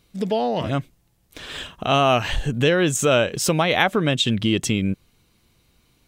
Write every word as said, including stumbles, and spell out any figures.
the ball on. Yeah. Uh, there is uh, so my aforementioned guillotine